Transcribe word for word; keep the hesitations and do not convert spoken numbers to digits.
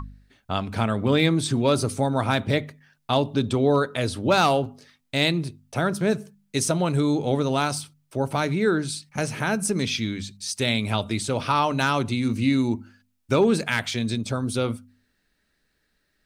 Um, Connor Williams, who was a former high pick, out the door as well. And Tyron Smith is someone who over the last four or five years has had some issues staying healthy. So how now do you view those actions in terms of